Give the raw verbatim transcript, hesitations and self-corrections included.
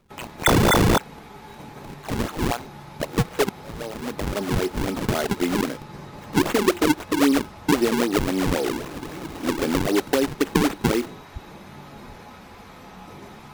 element of enlightenment by the unit. You can indicate the unit within the given mode. You can now replace the first place